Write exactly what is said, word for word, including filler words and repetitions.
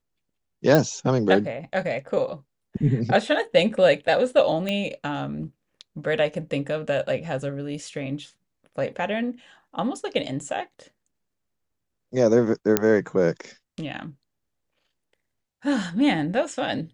Yes, hummingbird. Okay, okay, cool. I was trying to think like that was the only um bird I could think of that like has a really strange flight pattern, almost like an insect. Yeah, they're they're very quick. Yeah. Oh, man, that was fun.